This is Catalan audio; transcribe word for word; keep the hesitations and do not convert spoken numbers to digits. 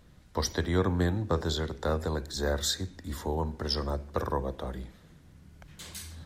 Posteriorment va desertar de l'exèrcit i fou empresonat per robatori.